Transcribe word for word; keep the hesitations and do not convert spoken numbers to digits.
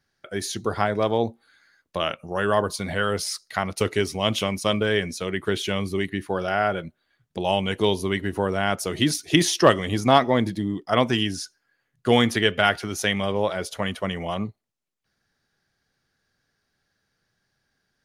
a super high level. But Roy Robertson Harris kind of took his lunch on Sunday, and so did Chris Jones the week before that, and Bilal Nichols the week before that. So he's he's struggling. He's not going to do – I don't think he's going to get back to the same level as twenty twenty-one.